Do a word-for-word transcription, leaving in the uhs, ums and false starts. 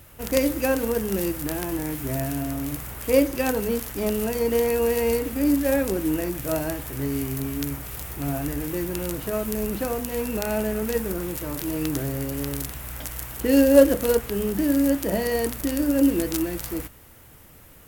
She's got a wooden leg down her gown. She's got a neat-skinned lady with grease her wooden legs twice a day. My little baby, little shortening, shortening, my little baby, little shortening bread. Two at the foot and two at the head, two in the middle makes six.